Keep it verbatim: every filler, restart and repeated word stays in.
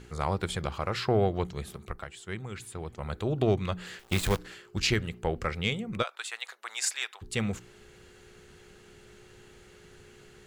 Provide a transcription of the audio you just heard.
Зал — это всегда хорошо, вот вы прокачиваете свои мышцы, вот вам это удобно. Есть вот учебник по упражнениям, да, то есть они как бы несли эту тему в